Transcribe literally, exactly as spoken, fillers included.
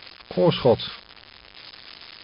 Oorschot.